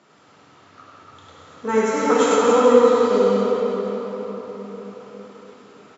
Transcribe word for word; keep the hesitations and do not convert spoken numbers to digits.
найти фаршированные цукини